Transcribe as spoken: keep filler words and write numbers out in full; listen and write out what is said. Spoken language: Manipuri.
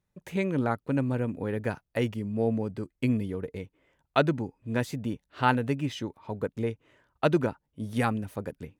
ꯊꯦꯡꯅ ꯂꯥꯛꯄꯅ ꯃꯔꯝ ꯑꯣꯏꯔꯒ ꯑꯩꯒꯤ ꯃꯣꯃꯣꯗꯨ ꯏꯪꯅ ꯌꯧꯔꯛꯑꯦ ꯑꯗꯨꯕꯨ ꯉꯁꯤꯗꯤ ꯍꯥꯟꯅꯗꯒꯤꯁꯨ ꯍꯥꯎꯒꯠꯂꯦ ꯑꯗꯨꯒ ꯌꯥꯝꯅ ꯐꯒꯠꯂꯦ꯫